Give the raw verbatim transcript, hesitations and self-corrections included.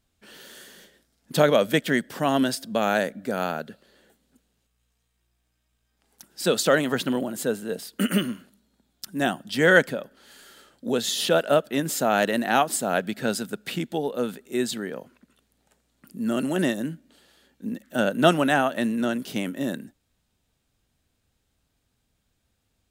Talk about victory promised by God. So starting in verse number one, it says this. Now, Jericho was shut up inside and outside because of the people of Israel. None went in, uh, none went out, and none came in.